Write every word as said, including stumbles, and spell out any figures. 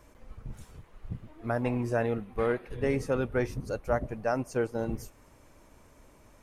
Manning's annual birthday celebrations attracted dancers and